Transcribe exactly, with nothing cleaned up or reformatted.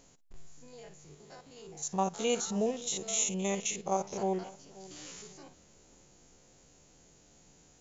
смотреть мультик щенячий патруль